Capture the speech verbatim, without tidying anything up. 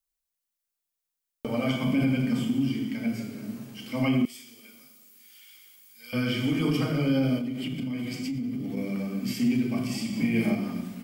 Voilà, je m'appelle Ahmed Kassou, j'ai quarante-sept ans. Je travaille au lycée de Rennes. J'ai voulu rejoindre l'équipe de Marie-Christine pour euh, essayer de participer à